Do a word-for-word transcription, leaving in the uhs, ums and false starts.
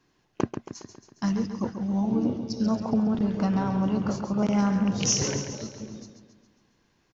ariko uwo we no kumurega namurega kuba yampetse